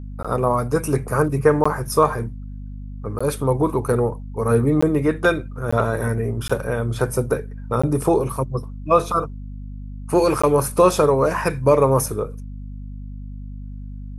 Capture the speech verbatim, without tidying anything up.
أنا لو عديت لك عندي كام واحد صاحب مبقاش موجود وكانوا قريبين مني جدا، آه، يعني مش ه- مش هتصدق. أنا عندي فوق ال خمستاشر، فوق ال خمستاشر واحد بره مصر دلوقتي.